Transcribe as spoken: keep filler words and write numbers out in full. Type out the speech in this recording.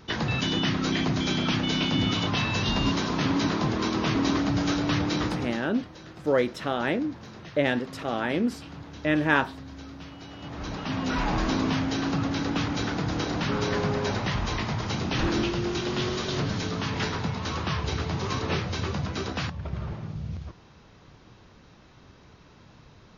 And for a time, and times, and hath.